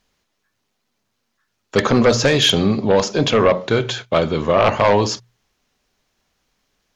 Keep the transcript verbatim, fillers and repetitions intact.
The conversation was interrupted by the warehouse